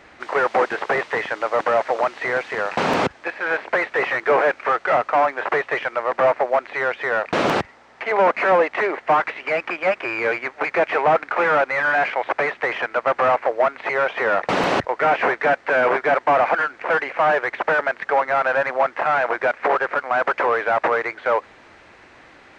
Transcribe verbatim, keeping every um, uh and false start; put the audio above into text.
Clear aboard the space station, November Alpha one Sierra Sierra. This is a space station. Go ahead for uh, calling the space station, November Alpha one Sierra Sierra. Kilo Charlie two, Fox Yankee Yankee. Uh, you, we've got you loud and clear on the International Space Station, November Alpha one Sierra Sierra. Oh gosh, we've got uh, we've got about one hundred thirty-five experiments going on at any one time. We've got four different laboratories operating, so